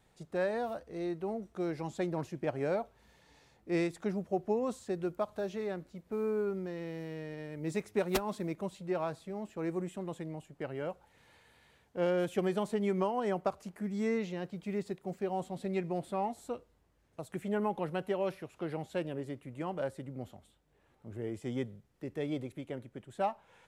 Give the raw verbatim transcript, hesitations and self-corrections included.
Et donc euh, j'enseigne dans le supérieur. Et ce que je vous propose, c'est de partager un petit peu mes, mes expériences et mes considérations sur l'évolution de l'enseignement supérieur, euh, sur mes enseignements, et en particulier, j'ai intitulé cette conférence « Enseigner le bon sens », parce que finalement, quand je m'interroge sur ce que j'enseigne à mes étudiants, bah, c'est du bon sens. Donc je vais essayer de détailler et d'expliquer un petit peu tout ça.